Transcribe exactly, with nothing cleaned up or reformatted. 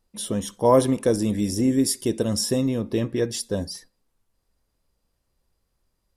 Conexões cósmicas invisíveis que transcendem o tempo e a distância